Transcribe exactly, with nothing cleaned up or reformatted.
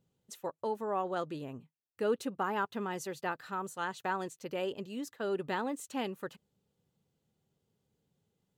for overall well-being. Go to bioptimizers.com slash balance today and use code balance ten for t-